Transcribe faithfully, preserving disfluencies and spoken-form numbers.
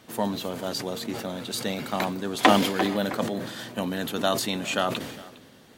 Performance by Vasilevsky tonight, just staying calm. There was times where he went a couple, you know, minutes without seeing a shot.